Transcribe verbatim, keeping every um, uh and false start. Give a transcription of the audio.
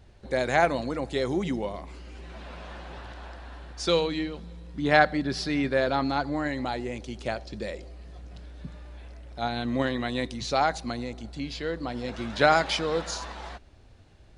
that hat on. We don't care who you are. So you'll be happy to see that I'm not wearing my Yankee cap today. I'm wearing my Yankee socks, my Yankee t-shirt, my Yankee jock shorts.